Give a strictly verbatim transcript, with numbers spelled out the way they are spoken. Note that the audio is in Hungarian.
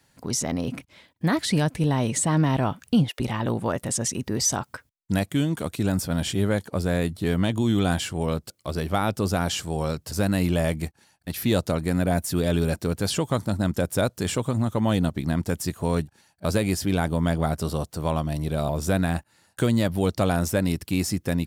zenék. Náksi Attiláék számára inspiráló volt ez az időszak. Nekünk a kilencvenes évek az egy megújulás volt, az egy változás volt, zeneileg, egy fiatal generáció előretölt. Ez sokaknak nem tetszett, és sokaknak a mai napig nem tetszik, hogy az egész világon megváltozott valamennyire a zene. Könnyebb volt talán zenét készíteni,